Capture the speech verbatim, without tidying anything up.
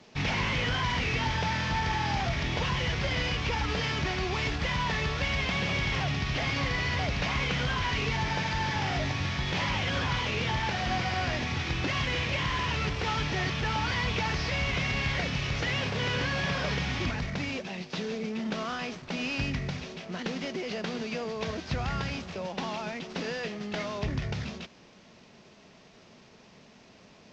Try so hard to know